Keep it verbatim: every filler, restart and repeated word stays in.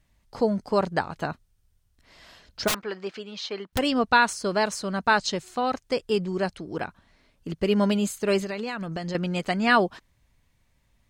concordata. Trump lo definisce il primo passo verso una pace forte e duratura. Il primo ministro israeliano Benjamin Netanyahu